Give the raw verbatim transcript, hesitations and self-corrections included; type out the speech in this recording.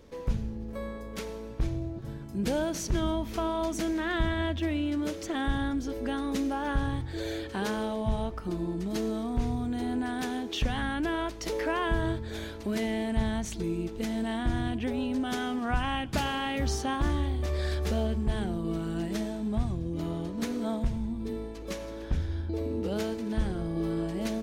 The snow falls and I dream of times have gone by. I walk home alone and I try not to cry. When I sleep and I dream I'm right by your side. But now I am all, all alone. But now I am